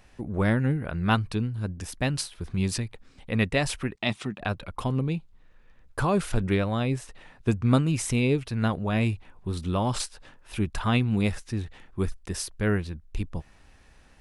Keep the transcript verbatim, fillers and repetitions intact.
Werner and Manton had dispensed with music in a desperate effort at economy. Kauf had realised that money saved in that way was lost through time wasted with dispirited people.